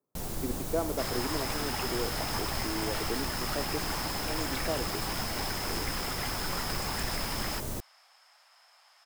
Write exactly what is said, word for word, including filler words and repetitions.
Κριτικά με τα προηγούμενα χρόνια που αποτελεί τις προσπάθειες είναι δυσάρεστες.